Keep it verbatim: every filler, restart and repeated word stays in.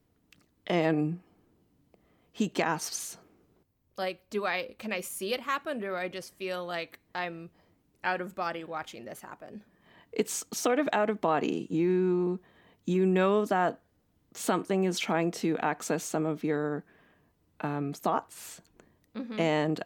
And he gasps. Like, do I, can I see it happen, or do I just feel like I'm out of body watching this happen? It's sort of out of body. You, you know that something is trying to access some of your um, thoughts. Mm-hmm. And